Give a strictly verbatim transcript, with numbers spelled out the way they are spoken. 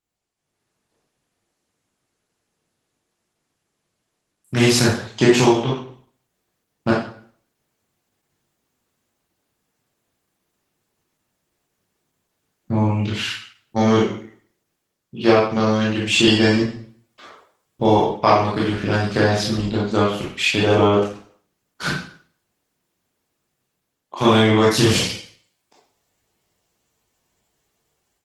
Neyse, geç oldu. Ben tamamdır. Onu yapmadan önce bir şey deneyim. O parmak ucu falan hikayesi miydi? Zar bir şeyler vardı. Ona bir bakayım.